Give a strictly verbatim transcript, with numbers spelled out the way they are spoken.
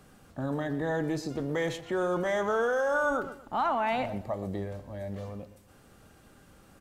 Oh my God, this is the best job ever! All right. I'd probably be that way, I'd go with it.